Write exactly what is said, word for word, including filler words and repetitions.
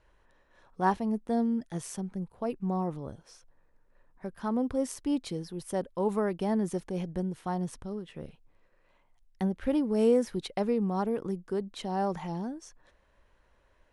laughing at them as something quite marvelous. Her commonplace speeches were said over again as if they had been the finest poetry. And the pretty ways which every moderately good child has,